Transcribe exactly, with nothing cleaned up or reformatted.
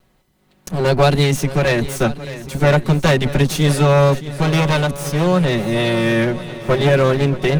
alla guardia di sicurezza. Ci puoi raccontare di preciso qual era l'azione e quali erano gli intenti